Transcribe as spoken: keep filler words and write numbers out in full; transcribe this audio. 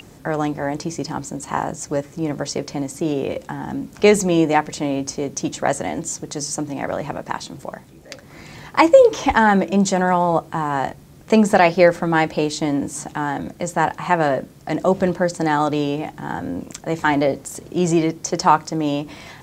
Erlanger and T C Thompson's has with University of Tennessee um, gives me the opportunity to teach residents, which is something I really have a passion for. I think um, in general, uh, things that I hear from my patients um, is that I have a, an open personality. Um, they find it easy to, to talk to me.